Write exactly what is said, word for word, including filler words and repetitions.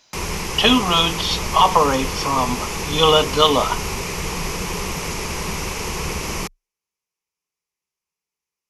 Two routes operate from Ulladulla.